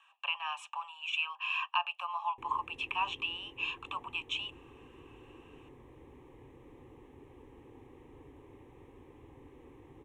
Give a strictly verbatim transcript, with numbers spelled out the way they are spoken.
pre nás ponížil, aby to mohol pochopiť každý, kto bude čítať.